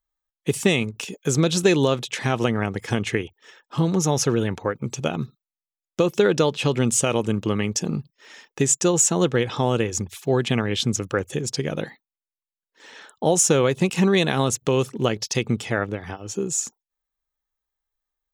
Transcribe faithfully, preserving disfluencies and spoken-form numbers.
I think, as much as they loved traveling around the country, home was also really important to them. Both their adult children settled in Bloomington. They still celebrate holidays and four generations of birthdays together. Also, I think Henry and Alice both liked taking care of their houses.